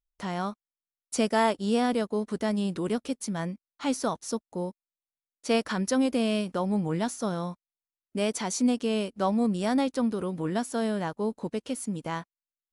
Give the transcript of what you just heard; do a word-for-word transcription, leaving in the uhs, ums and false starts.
같아요. 제가 이해하려고 부단히 노력했지만 할 수 없었고 제 감정에 대해 너무 몰랐어요. 내 자신에게 너무 미안할 정도로 몰랐어요 라고 고백했습니다.